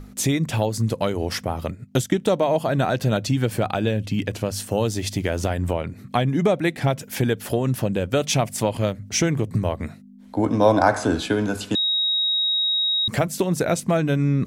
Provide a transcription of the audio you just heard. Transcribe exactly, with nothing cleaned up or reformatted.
zehntausend Euro sparen. Es gibt aber auch eine Alternative für alle, die etwas vorsichtiger sein wollen. Einen Überblick hat Philipp Frohn von der Wirtschaftswoche. Schönen guten Morgen. Guten Morgen, Axel. Schön, dass ich wieder... Kannst du uns erstmal einen